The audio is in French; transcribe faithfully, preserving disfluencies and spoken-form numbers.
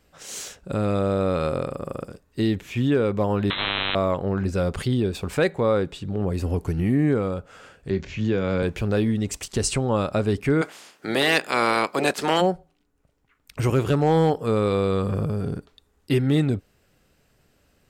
Euh, et puis euh, bah, on, les a, on les a appris sur le fait, quoi. Et puis bon, bah, ils ont reconnu. Euh, et, puis, euh, et puis on a eu une explication euh, avec eux. Mais euh, honnêtement, j'aurais vraiment euh, aimé ne